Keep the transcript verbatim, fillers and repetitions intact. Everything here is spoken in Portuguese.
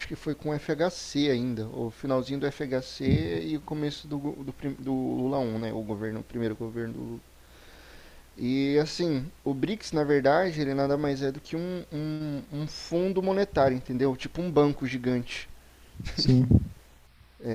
acho que foi com F H C ainda, o finalzinho do F H C e o começo do, do, do Lula um, né, o governo, o primeiro governo do Lula. E assim, o BRICS, na verdade, ele nada mais é do que um, um, um fundo monetário, entendeu? Tipo um banco gigante. Sim. É,